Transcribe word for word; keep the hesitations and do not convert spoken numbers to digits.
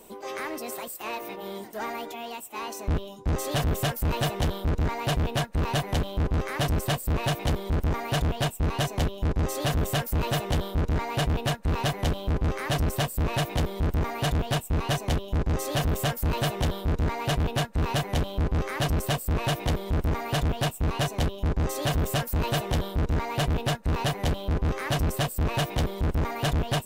I'm just like Stephanie. Do I like her? Yes, especially. She gives me some space to me. Do I like her? No, definitely. I'm just like Stephanie. Do I like her? Yes, especially. She gives me some space to me. Do I like her? No, definitely. I'm just like Stephanie. Do I like her? Yes, especially. She gives me some space to me. Do I like her? No, definitely. I'm just like Stephanie. Do I like her? Yes, especially. She gives me some space to me. Do I like her? No, definitely. I'm just like Stephanie. Do I like her? Yes,